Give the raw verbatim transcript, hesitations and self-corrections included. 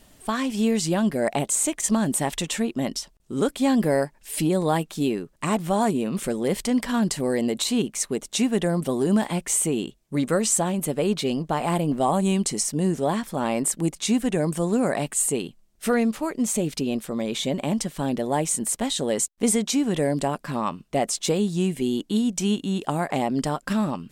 Five years younger at six months after treatment. Look younger, feel like you. Add volume for lift and contour in the cheeks with Juvederm Voluma X C. Reverse signs of aging by adding volume to smooth laugh lines with Juvederm Volure X C. For important safety information and to find a licensed specialist, visit Juvederm dot com. That's J U V E D E R M dot com.